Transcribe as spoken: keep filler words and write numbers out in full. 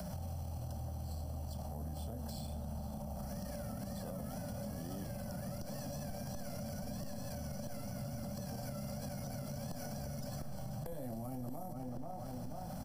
It's forty-six. Okay, wind them up, wind them up, wind them up.